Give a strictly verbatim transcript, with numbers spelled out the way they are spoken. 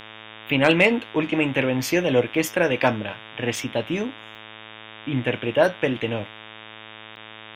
Finalment, última intervenció de l'orquestra de cambra, recitatiu interpretat pel tenor.